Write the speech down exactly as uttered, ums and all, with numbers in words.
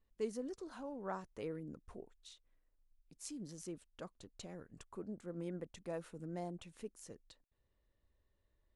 There's a little hole right there in the porch. It seems as if Doctor Tarrant couldn't remember to go for the man to fix it."